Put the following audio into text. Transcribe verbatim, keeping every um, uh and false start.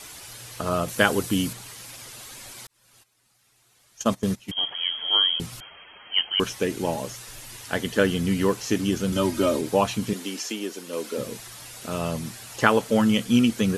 uh, that would be something that you for state laws. I can tell you New York City is a no-go. Washington, D C is a no-go. Um, California, anything that